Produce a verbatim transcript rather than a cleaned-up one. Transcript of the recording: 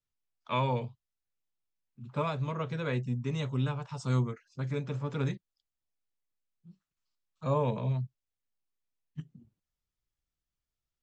اه، طلعت مره كده بقت الدنيا كلها فاتحه سايبر، فاكر انت الفتره دي؟ اه اه.